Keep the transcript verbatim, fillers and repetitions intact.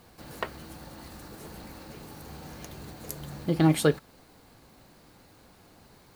You can actually